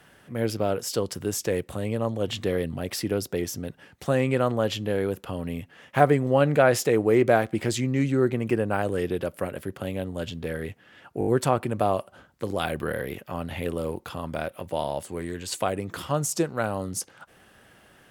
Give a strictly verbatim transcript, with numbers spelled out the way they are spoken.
Mayor's about it still to this day, playing it on Legendary in Mike Cito's basement, playing it on Legendary with Pony, having one guy stay way back because you knew you were going to get annihilated up front if you're playing on Legendary. Or we're talking about the library on Halo Combat Evolved, where you're just fighting constant rounds.